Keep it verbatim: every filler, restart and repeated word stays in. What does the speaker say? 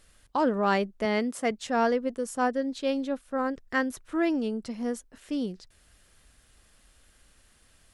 All right then, said Charlie with a sudden change of front and springing to his feet.